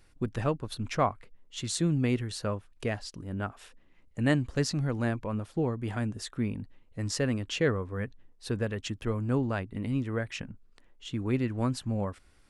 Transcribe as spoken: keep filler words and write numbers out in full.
With the help of some chalk, she soon made herself ghastly enough, and then placing her lamp on the floor behind the screen and setting a chair over it so that it should throw no light in any direction, she waited once more